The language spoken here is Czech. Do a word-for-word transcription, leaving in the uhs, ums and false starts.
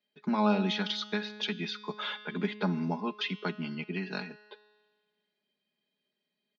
tak malé lyžařské středisko, tak bych tam mohl případně někdy zajet.